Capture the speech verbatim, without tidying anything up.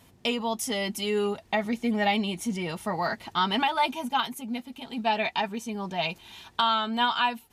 able to do everything that I need to do for work. Um, and my leg has gotten significantly better every single day. Um, now I've